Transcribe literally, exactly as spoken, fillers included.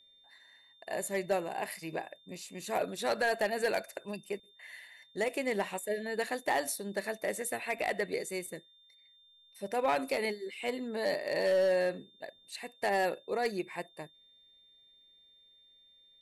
آه، صيدلة اخري بقى، مش مش ه- مش هقدر اتنازل اكتر من كده. لكن اللي حصل ان انا دخلت ألسن، دخلت اساسا حاجة ادبي اساسا. فطبعا كان الحلم آه، مش حتى قريب حتى.